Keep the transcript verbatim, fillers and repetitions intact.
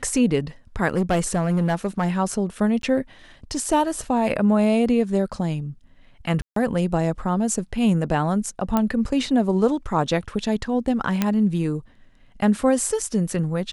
succeeded, partly by selling enough of my household furniture to satisfy a moiety of their claim, and partly by a promise of paying the balance upon completion of a little project which I told them I had in view, and for assistance in which